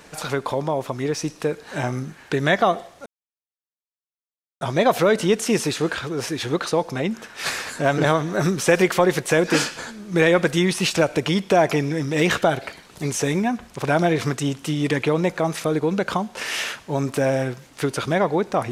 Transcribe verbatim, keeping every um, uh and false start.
Herzlich willkommen auch von meiner Seite. Ähm, bin mega, ich habe mega Freude, hier zu sein. Es ist wirklich, es ist wirklich so gemeint. Ähm, wir haben Cedric vorhin erzählt, wir haben eben die unsere Strategietage in, im Eichberg in Sengen. Von dem her ist mir die, die Region nicht ganz völlig unbekannt und äh, fühlt sich mega gut an.